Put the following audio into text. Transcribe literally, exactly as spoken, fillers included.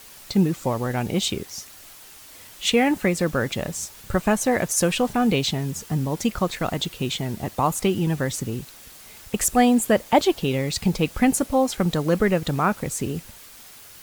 to move forward on issues. Sharon Fraser Burgess, professor of social foundations and multicultural education at Ball State University, explains that educators can take principles from deliberative democracy